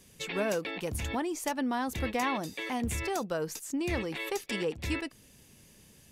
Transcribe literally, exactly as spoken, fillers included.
Rogue gets twenty-seven miles per gallon and still boasts nearly fifty-eight cubic